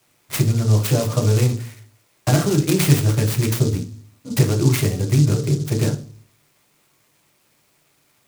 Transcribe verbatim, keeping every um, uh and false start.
מקשיבים לנו עכשיו חברים, אנחנו יודעים שיש לכם סליק סודי, תוודאו שהילדים לא יודעים, וגם